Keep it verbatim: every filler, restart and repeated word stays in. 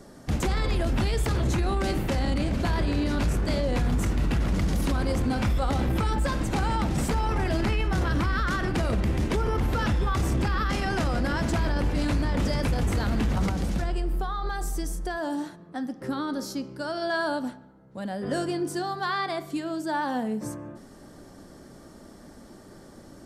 Danny, this, I'm not sure if anybody understands. This one is not for folks at home. Sorry to leave my heart to go. Who the fuck wants to die alone? I try to feel that desert sound. My heart is begging for my sister and the kind that she could love. When I look into my nephew's eyes,